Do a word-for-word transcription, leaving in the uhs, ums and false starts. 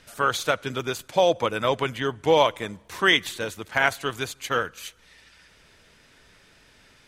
first stepped into this pulpit and opened your book and preached as the pastor of this church.